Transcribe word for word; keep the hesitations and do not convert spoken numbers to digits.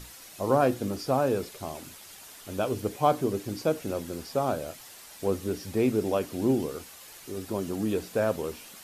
all right, the Messiah has come. And that was the popular conception of the Messiah, was this David-like ruler who was going to reestablish